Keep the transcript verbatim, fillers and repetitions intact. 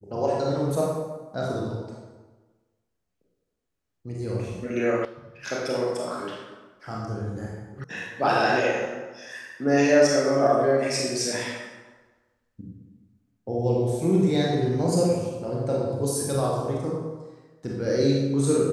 لو واحدة منهم صح هاخد النقطة. مليار. مليار. خدت النقطة أخيرا. الحمد لله. بعد عناء. ما هي أصغر دولة عربية من حيث المساحة؟ هو المفروض يعني بالنظر لو أنت بتبص كده على الخريطة تبقى إيه جزر